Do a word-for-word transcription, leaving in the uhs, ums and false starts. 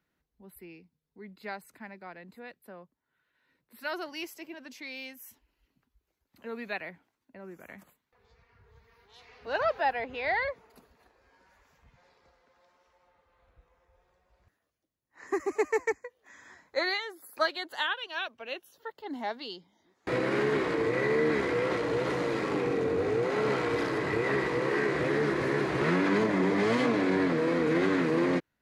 we'll see. We just kind of got into it, so the snow's at least sticking to the trees. It'll be better. It'll be better. A little better here. It is, like, it's adding up, but it's freaking heavy.